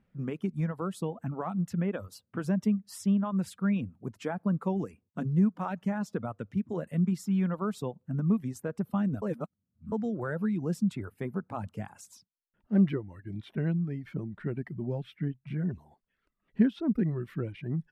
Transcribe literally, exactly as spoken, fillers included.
Make It Universal and Rotten Tomatoes, presenting Scene on the Screen with Jacqueline Coley, a new podcast about the people at N B C Universal and the movies that define them. Available wherever you listen to your favorite podcasts. I'm Joe Morgenstern, the film critic of the Wall Street Journal. Here's something refreshing.